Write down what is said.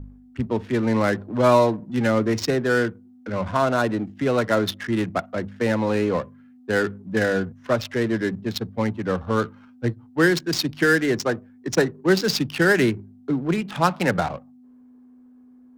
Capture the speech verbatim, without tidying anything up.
people feeling like, well, you know, they say they're, you know, Han, I didn't feel like I was treated by, like family, or they're they're frustrated or disappointed or hurt. Like, where's the security? It's like it's like, where's the security? What are you talking about?